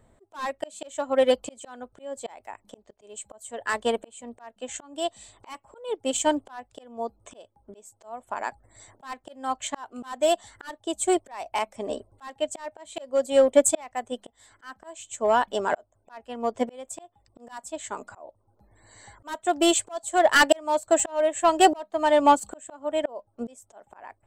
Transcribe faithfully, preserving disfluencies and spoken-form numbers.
Park সে শহরের একটি জনপ্রিয় জায়গা, কিন্তু তিরিশ বছর আগের বেসন পার্কের সঙ্গে এখনের বেসন পার্কের মধ্যে বিস্তর ফারাক। পার্কের নকশা বাদে আর কিছুই প্রায় এক নেই। পার্কের চারপাশে গজিয়ে উঠেছে একাধিক আকাশ ছোঁয়া ইমারত। পার্কের মধ্যে বেড়েছে গাছের সংখ্যাও। মাত্র বিশ বছর আগের মস্কো শহরের সঙ্গে বর্তমানের মস্কো শহরেরও বিস্তর ফারাক।